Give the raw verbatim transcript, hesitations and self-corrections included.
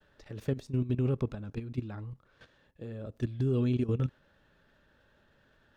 halvfems minutter på Bernabeu, de er lange. Øh, og det lyder jo egentlig underligt.